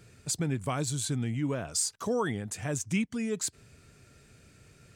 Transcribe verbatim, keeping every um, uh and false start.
Investment advisors in the U S, Corient has deeply experienced